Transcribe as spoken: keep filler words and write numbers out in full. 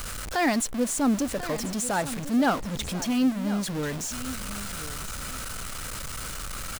Clarence with some difficulty deciphered the note, which contained these words.